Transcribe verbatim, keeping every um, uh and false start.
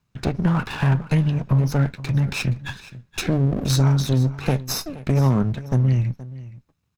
did not have any overt connection to Zazu pits beyond the name.